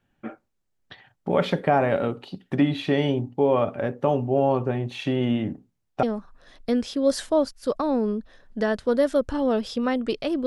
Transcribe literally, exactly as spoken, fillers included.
Poxa, cara, que triste, hein? Pô, é tão bom a gente. And he was forced to own that whatever power he might be able